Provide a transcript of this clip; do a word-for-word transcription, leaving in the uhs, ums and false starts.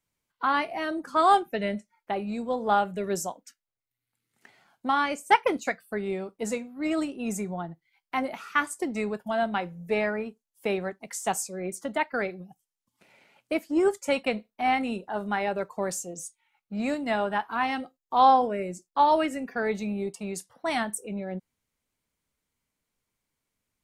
I am confident that you will love the result. My second trick for you is a really easy one, and it has to do with one of my very favorite accessories to decorate with. If you've taken any of my other courses, you know that I am always, always encouraging you to use plants in your